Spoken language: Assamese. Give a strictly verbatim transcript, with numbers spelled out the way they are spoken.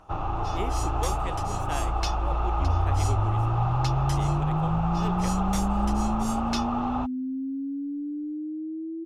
এই ফুটবল খেলখন চাই মই অতি উৎসাহী হৈ পৰিছোঁ। এইখন এখন ভাল খেল।